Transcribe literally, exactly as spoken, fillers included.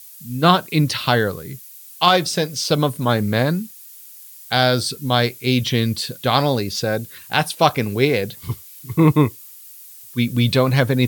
Not entirely. I've sent some of my men. As my agent Donnelly said, that's fucking weird. we we don't have anything